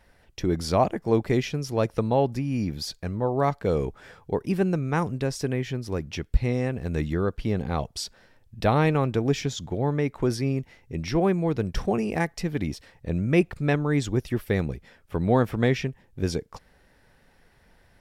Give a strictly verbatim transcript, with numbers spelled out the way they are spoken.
to exotic locations like the Maldives and Morocco, or even the mountain destinations like Japan and the European Alps. Dine on delicious gourmet cuisine, enjoy more than twenty activities, and make memories with your family. For more information, visit